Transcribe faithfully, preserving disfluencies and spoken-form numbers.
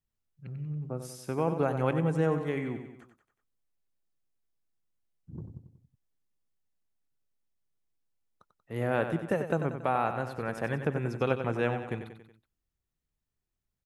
مم، بس برضه يعني هو ليه مزايا وليه عيوب. هي دي بتعتمد بقى على ناس وناس، يعني انت بالنسبة لك مزايا ممكن تكون.